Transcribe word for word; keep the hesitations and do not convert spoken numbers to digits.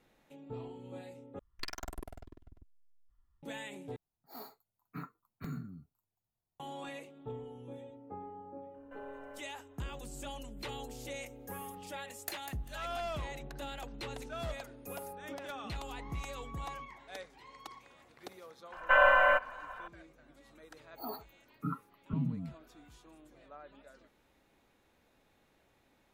Long way come to you soon. Live, you guys.